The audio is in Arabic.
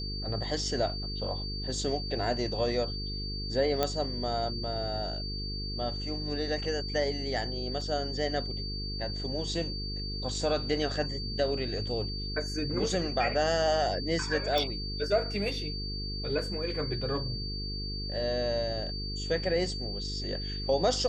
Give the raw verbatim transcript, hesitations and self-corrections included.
انا بحس لا بصراحه، بحس ممكن عادي يتغير. زي مثلا ما ما ما في يوم وليله كده تلاقي اللي يعني مثلا زي نابولي كانت في موسم كسرت الدنيا وخدت الدوري الايطالي، بس الموسم الموسم اللي الثاني بعدها نزلت مشي، قوي. بازارتي مشي، ولا اسمه ايه اللي كان بيدربهم؟ آه مش فاكر اسمه بس يعني هو مشى